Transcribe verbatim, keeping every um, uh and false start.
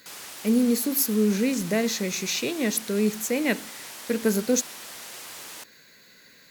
Они несут в свою жизнь дальше ощущение, что их ценят только за то, что